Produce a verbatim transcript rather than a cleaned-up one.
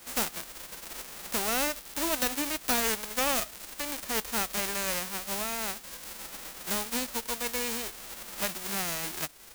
แต่ว่าถ้าวันนั้นที่ไม่ไปมันก็ไม่มีใครพาไปเลยอะค่ะเพราะว่าน้องพี่เขาก็ไม่ได้มาดูแล